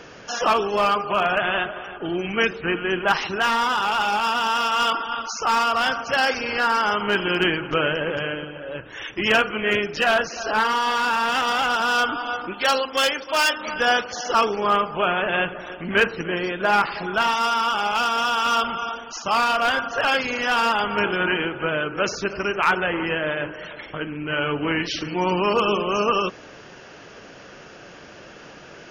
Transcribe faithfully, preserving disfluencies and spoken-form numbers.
صوبة ومثل الأحلام صارت أيام الربا يا ابني جسام قلبي فقدك صوبة مثل الأحلام صارت أيام الربا بس ترد علي حنا وشموت